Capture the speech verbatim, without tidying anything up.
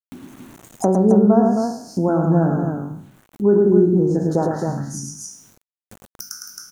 And you must well know would be his objections.